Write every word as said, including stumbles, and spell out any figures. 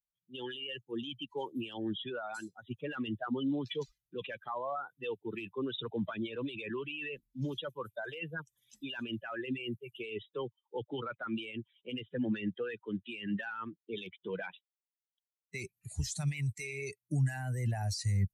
ni a un líder político, ni a un ciudadano. Así que lamentamos mucho lo que acaba de ocurrir con nuestro compañero Miguel Uribe, mucha fortaleza y lamentablemente que esto ocurra también en este momento de contienda electoral. Eh, justamente una de las eh,